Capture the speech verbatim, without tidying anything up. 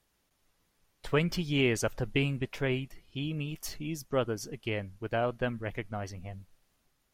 Twenty years after being betrayed, he meets his brothers again without them recognizing him.